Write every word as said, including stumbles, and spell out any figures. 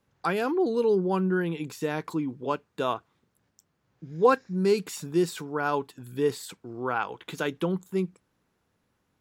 I am a little wondering exactly what uh, what makes this route this route, because I don't think